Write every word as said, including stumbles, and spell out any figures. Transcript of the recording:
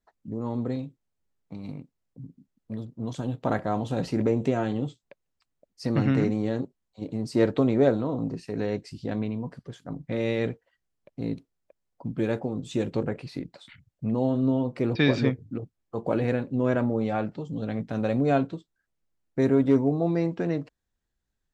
de un hombre, eh, unos, unos años para acá, vamos a decir veinte años, se mantenían uh-huh. en, en cierto nivel, ¿no? Donde se le exigía mínimo que pues una mujer eh, cumpliera con ciertos requisitos. No, no, que los, sí, cuales, sí. Los, los cuales eran, no eran muy altos, no eran estándares muy altos, pero llegó un momento en el